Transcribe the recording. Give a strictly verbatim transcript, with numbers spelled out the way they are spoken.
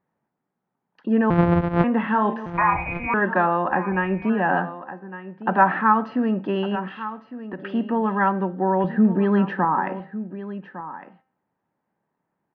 you know, trying to help a year ago as an idea about how to engage the people around the world who really try, who really try.